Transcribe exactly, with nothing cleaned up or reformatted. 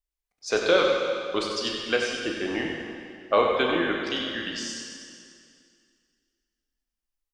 Cette œuvre, au style classique et ténu, a obtenu le prix Ulysse.